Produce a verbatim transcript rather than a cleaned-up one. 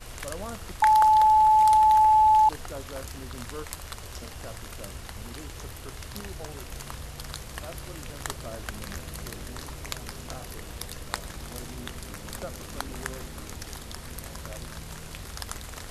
But I want us to this digression is in verse chapter seven, and it is to pursue holiness. That's what he's emphasizing in this passage. Uh, what it means to be separate from the world.